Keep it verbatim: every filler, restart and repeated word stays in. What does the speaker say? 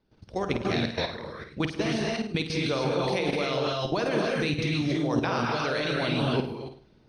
porting category, which then makes you go, okay, well, whether they do or not, whether anyone